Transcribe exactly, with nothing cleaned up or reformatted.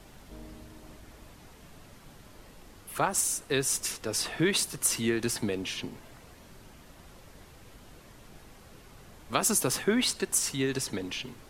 Was ist das höchste Ziel des Menschen? Was ist das höchste Ziel des Menschen?